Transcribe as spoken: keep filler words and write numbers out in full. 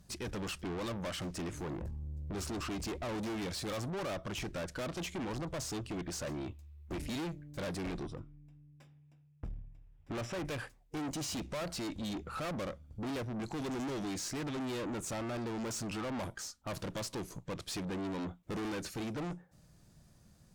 этого шпиона в вашем телефоне. Вы слушаете аудиоверсию разбора, а прочитать карточки можно по ссылке в описании. В эфире Радио Медуза. На сайтах эн ти си Party и Хабр были опубликованы новые исследования национального мессенджера Макс. Автор постов под псевдонимом Рунет Фридом